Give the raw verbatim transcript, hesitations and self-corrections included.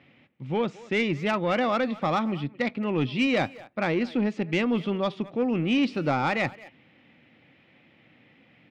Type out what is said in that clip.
vocês. E agora é hora de falarmos de tecnologia. Para isso recebemos o nosso colunista da área,